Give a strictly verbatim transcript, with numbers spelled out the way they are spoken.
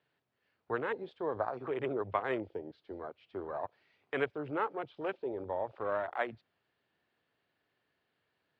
We're not used to evaluating or buying things too much too well. And if there's not much lifting involved for our I T